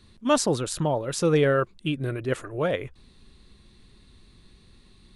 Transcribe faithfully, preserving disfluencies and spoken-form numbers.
Mussels are smaller, so they are eaten in a different way.